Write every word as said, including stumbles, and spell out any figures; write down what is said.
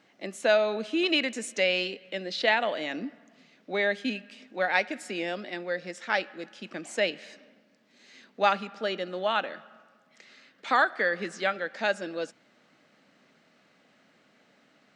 And so he needed to stay in the shadow inn where, he, where I could see him and where his height would keep him safe while he played in the water. Parker, his younger cousin, was